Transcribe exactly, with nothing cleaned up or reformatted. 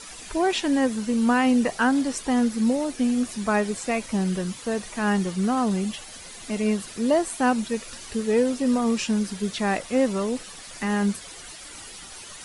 Portion as the mind understands more things by the second and third kind of knowledge, it is less subject to those emotions which are evil and